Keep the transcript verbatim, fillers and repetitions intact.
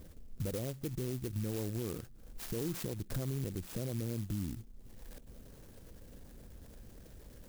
But as the days of Noah were, so shall the coming of the Son of Man be.